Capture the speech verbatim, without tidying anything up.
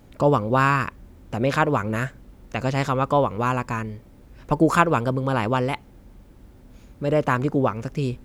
ก็หวังว่าแต่ไม่คาดหวังนะแต่ก็ใช้คำว่าก็หวังว่าละกันเพราะกูคาดหวังกับมึงมาหลายวันแล้วไม่ได้ตามที่กูหวังสักที